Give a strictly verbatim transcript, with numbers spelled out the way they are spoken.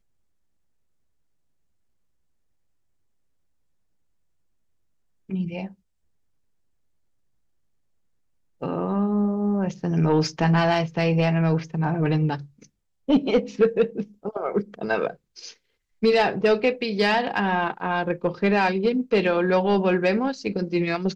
Ni idea. Oh, esto no me gusta nada, esta idea no me gusta nada, Brenda. Eso no me gusta nada. Mira, tengo que pillar a, a recoger a alguien, pero luego volvemos y continuamos